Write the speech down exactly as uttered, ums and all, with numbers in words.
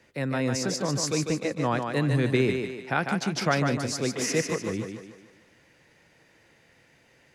and they insist on sleeping at night in her bed. How can she train them to sleep separately